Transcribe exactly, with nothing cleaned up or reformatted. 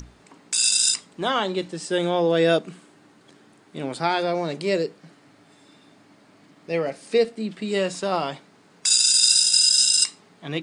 Now I can get this thing all the way up, you know, as high as I want to get it. They were at fifty P S I.